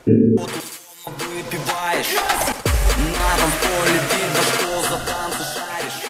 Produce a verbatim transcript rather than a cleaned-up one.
Выпиваешь на танцполе, видно, что за танцы шаришь.